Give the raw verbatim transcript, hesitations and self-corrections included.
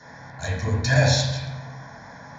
I protest.